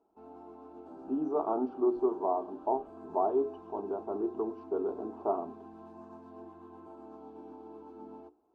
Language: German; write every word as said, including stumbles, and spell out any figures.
Diese Anschlüsse waren oft weit von der Vermittlungsstelle entfernt.